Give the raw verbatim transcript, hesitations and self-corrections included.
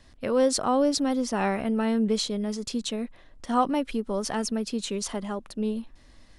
It was always my desire and my ambition as a teacher to help my pupils as my teachers had helped me.